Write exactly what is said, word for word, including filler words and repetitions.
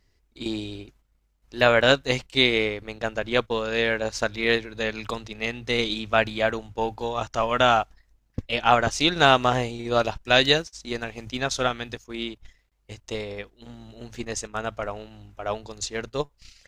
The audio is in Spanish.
Y la verdad es que me encantaría poder salir del continente y variar un poco. Hasta ahora eh, a Brasil nada más he ido a las playas y en Argentina solamente fui este un, un fin de semana para un para un concierto.